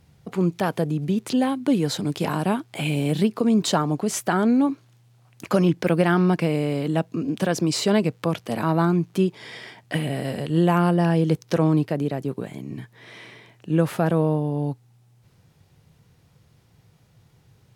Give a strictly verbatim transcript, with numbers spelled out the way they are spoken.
Puntata di BeatLab, io sono Chiara e ricominciamo quest'anno con il programma, che la trasmissione che porterà avanti eh, l'ala elettronica di Radio Gwen. Lo farò